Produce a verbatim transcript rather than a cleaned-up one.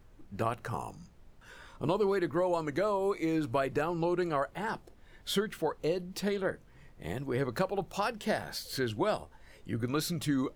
dot com. Another way to grow on the go is by downloading our app. Search for Ed Taylor. And we have a couple of podcasts as well. You can listen to